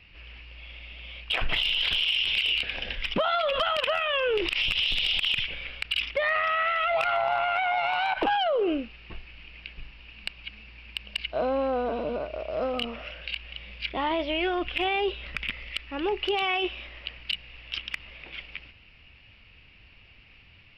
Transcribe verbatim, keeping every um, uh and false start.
Boom, boom, boom! Boom! Uh, uh, guys, are you okay? I'm okay.